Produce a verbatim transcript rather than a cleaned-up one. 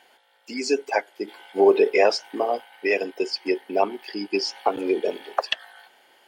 Diese Taktik wurde erstmal während des Vietnamkrieges angewendet.